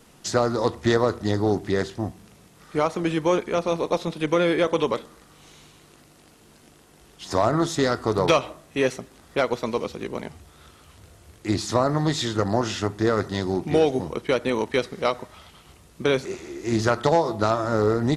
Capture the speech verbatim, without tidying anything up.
sad otpjevat njegovu pjesmu? Ja sam, bolj, ja sam, ja sam se ti bolje jako dobar. Stvarno si jako dobar? Da, jesam. Jako sam dobar sa Djebonijom. I stvarno misliš da možeš otpjevat njegovu pjesmu? Mogu otpjevat njegovu pjesmu, jako. Bez... I, i za to da...